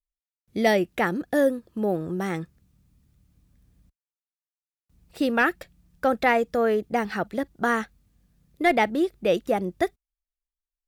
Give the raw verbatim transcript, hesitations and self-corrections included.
Lời cảm ơn muộn màng. Khi Mark, con trai tôi đang học lớp ba, nó đã biết để dành tất